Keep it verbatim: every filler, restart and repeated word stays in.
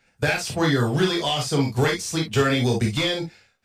That's where your really awesome, great sleep journey will begin.